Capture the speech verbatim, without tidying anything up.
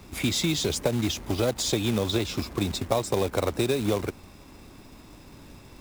edificis estan disposats seguint els eixos principals de la carretera i el